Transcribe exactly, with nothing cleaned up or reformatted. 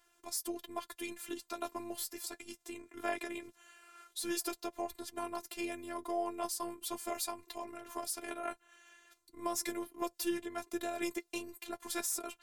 har stort makt och inflytande att man måste försöka hitta in, vägar in. Så vi stöttar partners bland annat Kenya och Ghana som, som för samtal med religiösa ledare. Man ska nog vara tydlig med att det där är inte enkla processer.